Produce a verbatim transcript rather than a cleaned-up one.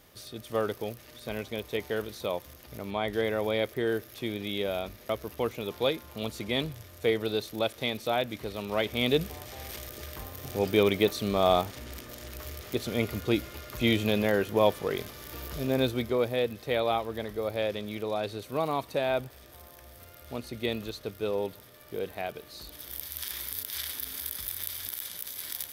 It's vertical. Center's going to take care of itself. Going to migrate our way up here to the uh, upper portion of the plate. Once again, favor this left-hand side because I'm right-handed. We'll be able to get some uh, get some incomplete fusion in there as well for you. And then as we go ahead and tail out, we're going to go ahead and utilize this runoff tab. Once again, just to build good habits.